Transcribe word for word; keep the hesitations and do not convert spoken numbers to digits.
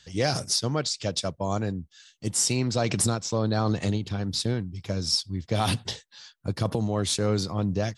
Yeah, so much to catch up on. And it seems like it's not slowing down anytime soon because we've got a couple more shows on deck